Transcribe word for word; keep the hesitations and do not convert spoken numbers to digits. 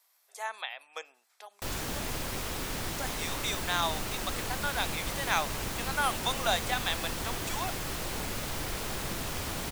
cha mẹ mình trong chúng ta hiểu điều nào khi mà Kinh Thánh nói rằng hiểu như thế nào? Kinh Thánh nói rằng vâng lời cha mẹ mình trong Chúa.